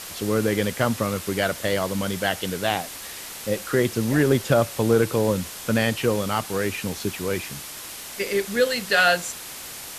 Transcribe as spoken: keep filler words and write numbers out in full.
So where are they going to come from if we got to pay all the money back into that? It creates a really tough political and financial and operational situation. It really does.